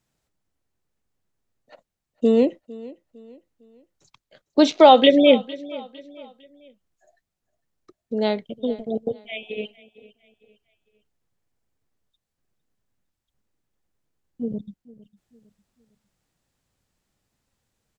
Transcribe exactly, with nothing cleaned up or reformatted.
हम्म। कुछ प्रॉब्लम नहीं। नेट की तो होनी चाहिए। हम्म।